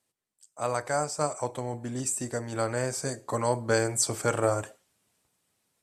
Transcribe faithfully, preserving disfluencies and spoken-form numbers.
Alla casa automobilistica milanese conobbe Enzo Ferrari.